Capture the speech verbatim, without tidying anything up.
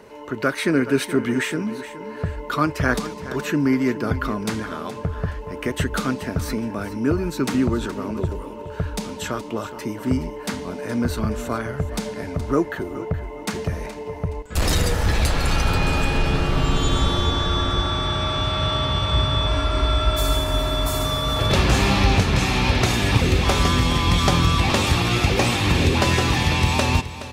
production or distributions, contact butcher media dot com now and get your content seen by millions of viewers around the world on Chopblock T V, on Amazon Fire, and Roku today.